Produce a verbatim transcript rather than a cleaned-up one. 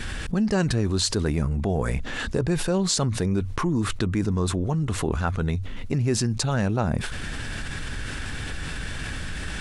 When Dante was still a young boy, there befell something that proved to be the most wonderful happening in his entire life.